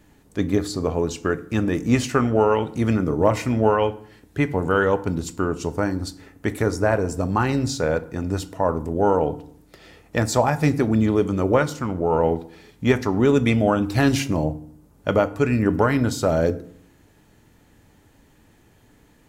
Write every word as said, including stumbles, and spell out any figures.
the gifts of the Holy Spirit. In the Eastern world, even in the Russian world, people are very open to spiritual things because that is the mindset in this part of the world. And so I think that when you live in the Western world, you have to really be more intentional about putting your brain aside